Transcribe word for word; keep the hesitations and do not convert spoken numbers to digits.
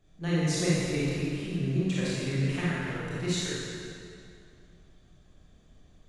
Nathan Smith appeared to be keenly interested in the character of the district.